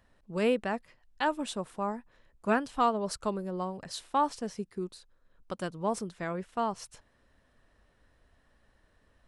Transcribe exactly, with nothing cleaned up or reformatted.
Way back, ever so far, Grandfather was coming along as fast as he could, but that wasn't very fast.